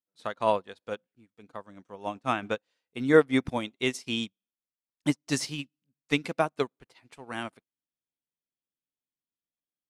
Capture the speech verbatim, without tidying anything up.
psychologist, but you've been covering him for a long time. But in your viewpoint, is he, is, does he think about the potential ramifications